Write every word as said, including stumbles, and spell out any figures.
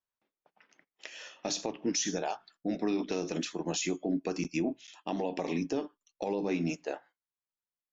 Es pot considerar un producte de transformació competitiu amb la perlita o la bainita.